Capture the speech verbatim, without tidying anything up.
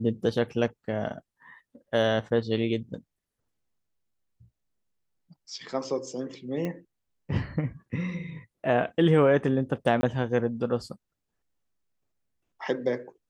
ده انت شكلك آه، فاشل جدا. خمسة وتسعين في المية. آه، ايه الهوايات اللي انت بتعملها غير الدراسة؟ أحب آكل.